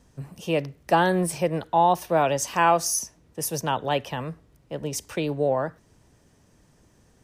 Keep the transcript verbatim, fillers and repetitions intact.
He had guns hidden all throughout his house. This was not like him, at least pre-war.